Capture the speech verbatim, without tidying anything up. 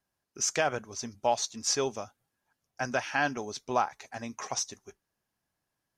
The scabbard was embossed in silver, and the handle was black and encrusted with